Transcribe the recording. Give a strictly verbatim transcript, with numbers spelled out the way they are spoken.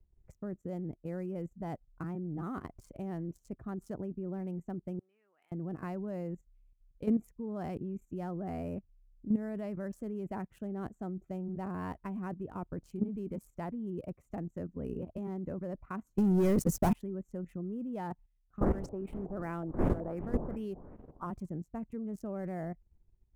experts in areas that I'm not, and to constantly be learning something new. And when I was in school at U C L A, neurodiversity is actually not something that I had the opportunity to study extensively. And over the past few years, especially with social media, conversations around neurodiversity, autism spectrum disorder,